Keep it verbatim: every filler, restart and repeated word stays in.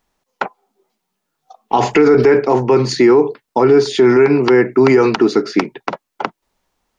After the death of Bunseo, all his children were too young to succeed.